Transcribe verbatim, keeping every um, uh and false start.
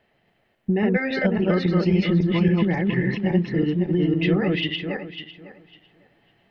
Members of the organization's board of directors have included Lou George,